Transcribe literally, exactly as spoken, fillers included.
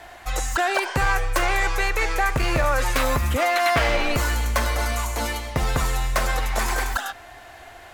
So you got there, baby, back in your suitcase.